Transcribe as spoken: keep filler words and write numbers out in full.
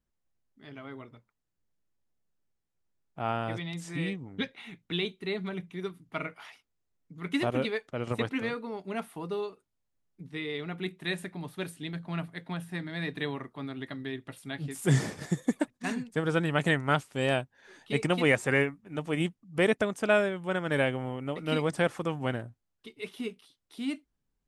Me la voy a guardar. ¿Qué Ah, opináis sí, de po, Play tres mal escrito para... Ay, ¿por qué siempre para, que ve- para el siempre repuesto. veo como una foto de una Play tres es como super slim, es como, una- es como ese meme de Trevor cuando le cambié el personaje? Sí. Tan... Siempre son imágenes más feas. Es que ¿Qué, no podía qué- hacer, eh, no podía ver esta consola de buena manera, como no, es no le que, puedes sacar fotos buenas. que- es que, ¿qué?